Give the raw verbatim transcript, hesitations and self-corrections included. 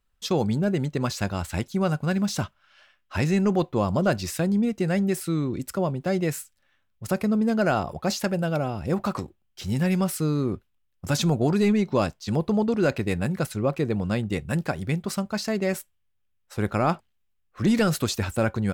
ショーをみんなで見てましたが、最近はなくなりました。配膳ロボットはまだ実際に見れてないんです。いつかは見たいです。お酒飲みながら、お菓子食べながら絵を描く。気になります。私もゴールデンウィークは地元戻るだけで何かするわけでもないんで、何かイベント参加したいです。それから、フリーランスとして働くには